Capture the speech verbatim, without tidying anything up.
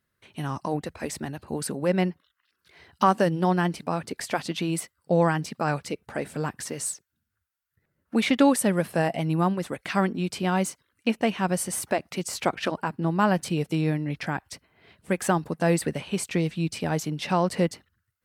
in our older postmenopausal women, other non-antibiotic strategies, or antibiotic prophylaxis. We should also refer anyone with recurrent U T Is if they have a suspected structural abnormality of the urinary tract, for example those with a history of U T Is in childhood,